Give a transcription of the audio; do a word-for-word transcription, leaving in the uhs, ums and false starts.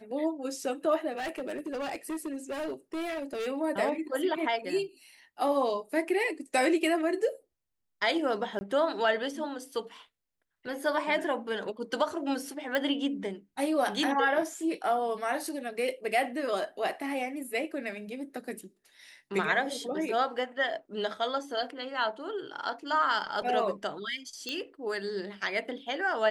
بوم والشنطة، واحنا بقى كبنات اللي هو اكسسوارز بقى وبتاع. طب يا ماما اه، هتعملي كل تسريحة حاجة. ايه؟ اه فاكرة كنت بتعملي كده برضو. ايوه بحطهم والبسهم الصبح من صباحيات ربنا، وكنت بخرج من الصبح بدري جدا ايوه انا جدا. معرفش، اه معرفش كنا بج- بجد و- وقتها يعني ازاي كنا بنجيب الطاقة دي. بجد معرفش، بس والله. هو بجد بنخلص صلاة الليل على طول اطلع اضرب اه الطقمية الشيك والحاجات الحلوة